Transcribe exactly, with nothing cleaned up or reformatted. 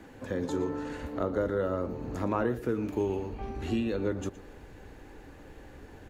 है जो अगर हमारे फिल्म को भी अगर जो